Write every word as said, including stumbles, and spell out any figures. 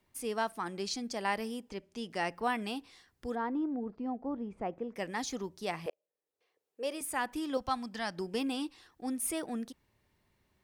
सेवा फाउंडेशन चला रही तृप्ति गायकवाड़ ने पुरानी मूर्तियों को रिसाइकिल करना शुरू किया है। मेरे साथी लोपामुद्रा दुबे ने उनसे उनकी